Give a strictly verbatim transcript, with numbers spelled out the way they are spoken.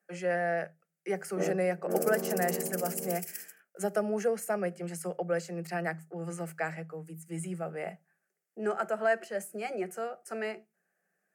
že jak jsou ženy jako oblečené, že se vlastně za to můžou sami tím, že jsou oblečeny třeba nějak v uvozovkách jako víc vyzývavě. No a tohle je přesně něco, co mi